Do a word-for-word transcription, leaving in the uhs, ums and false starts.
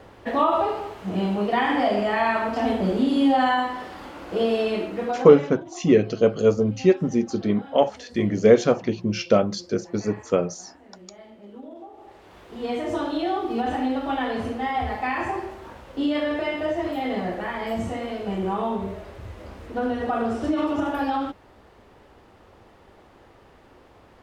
Cope, eh, muy grande, había mucha gente herida. Voll verziert repräsentierten sie zudem oft den gesellschaftlichen Stand des Besitzers.